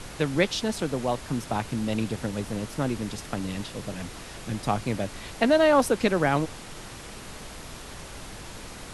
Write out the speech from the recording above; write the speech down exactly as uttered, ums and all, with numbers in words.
the richness or the wealth comes back in many different ways, and it's not even just financial that I'm I'm talking about. And then I also kid around